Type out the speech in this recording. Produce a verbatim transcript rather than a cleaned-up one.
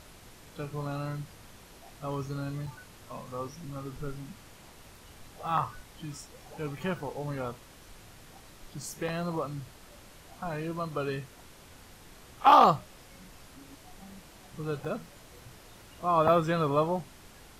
Jack-o'-lantern. That was an enemy. Oh, that was another present. Ah, jeez. Gotta be careful. Oh my god. Just spam the button. Hi, you're my buddy. Ah! Was that death? Oh, that was the end of the level?